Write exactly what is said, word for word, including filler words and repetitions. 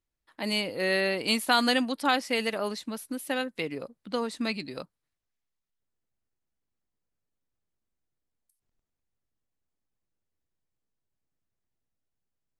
Hani e, insanların bu tarz şeylere alışmasına sebep veriyor. Bu da hoşuma gidiyor.